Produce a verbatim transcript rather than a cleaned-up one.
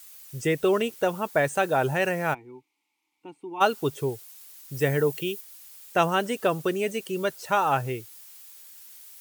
जेतोणीकि तव्हां पैसा ॻाल्हाए रहिया आहियो, त सुवालु पुछो जहिड़ोकि, 'तव्हां जी कम्पनीअ जी क़ीमत छा आहे?'